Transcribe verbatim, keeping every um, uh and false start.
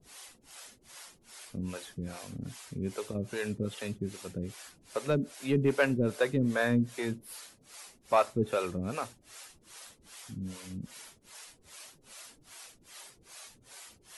समझ गया मैं। ये तो काफ़ी इंटरेस्टिंग चीज़ बताई। मतलब ये डिपेंड करता है कि मैं किस पाथ पे चल रहा हूँ, है ना। हम्म,